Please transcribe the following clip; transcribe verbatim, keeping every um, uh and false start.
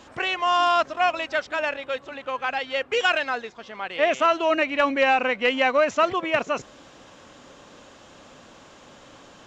Primoz, Roglic Euskal Herriko itzuliko garaie, bigarren aldiz, Jose Mari. Ez aldu honek iraun behar gehiago, ez aldu bihar zaz.